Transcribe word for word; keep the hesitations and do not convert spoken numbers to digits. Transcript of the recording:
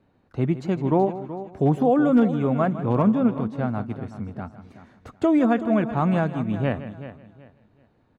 대비책으로 보수 언론을 이용한 여론전을 또 제안하기도 했습니다. 특조위 활동을 방해하기 위해